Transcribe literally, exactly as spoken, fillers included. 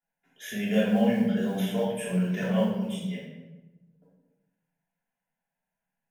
C'est également une présence forte sur le terrain au quotidien.